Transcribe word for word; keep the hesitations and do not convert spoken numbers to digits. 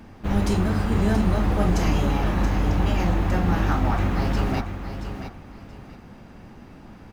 เอาจริงก็คือเรื่องมันก็กวนใจไงไม่งั้นจะมาหาหมอทำไมจริงไหม